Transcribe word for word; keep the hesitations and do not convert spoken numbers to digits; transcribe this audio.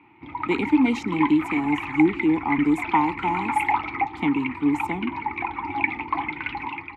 The information and details you hear on this podcast can be gruesome,